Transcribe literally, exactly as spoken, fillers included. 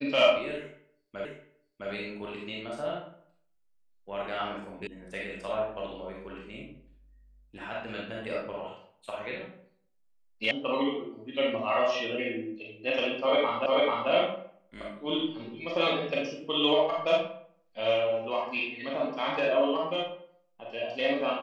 اه. كبير ما بين ما بين كل اتنين مثلا، وارجع اعمل كومبير للنتائج اللي طلعت برضه ما بين كل اتنين لحد ما تبان لي اكبر واحده، صح كده؟ يعني انت راجل في الكمبيوتر ما تعرفش غير ال- الداتا اللي انت واقف عندها. امم. هتقول هنقول مثلا انت بتشوف كل واحده آه لوحديها. يعني مثلا بتعدي على اول واحده، هت- هتلاقيها مثلا